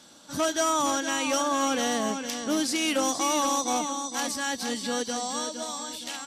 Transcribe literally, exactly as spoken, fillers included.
خدا نیاره روزی رو آقا ازت جدا باشه.